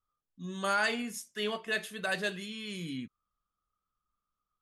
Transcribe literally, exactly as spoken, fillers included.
mas tem uma criatividade ali